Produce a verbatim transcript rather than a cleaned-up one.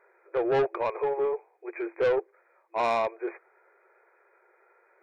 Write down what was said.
The Woke on Hulu, which was dope. Um, this